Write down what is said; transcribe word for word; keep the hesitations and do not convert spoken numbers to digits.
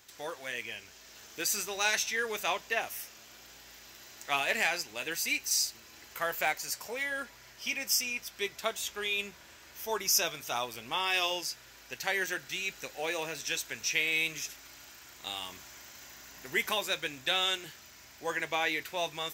Sport wagon. This is the last year without def. Uh, it has leather seats. Carfax is clear. Heated seats. Big touchscreen. forty-seven thousand miles. The tires are deep. The oil has just been changed. Um, the recalls have been done. We're going to buy you a twelve month